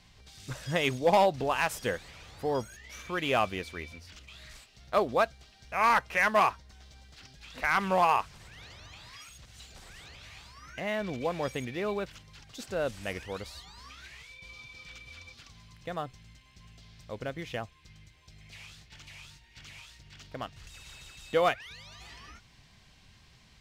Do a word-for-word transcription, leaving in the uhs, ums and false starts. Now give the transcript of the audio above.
a wall blaster for pretty obvious reasons. Oh, what? Ah, camera! Camera! And one more thing to deal with. Just a Mega Tortoise. Come on. Open up your shell. Come on. Do it!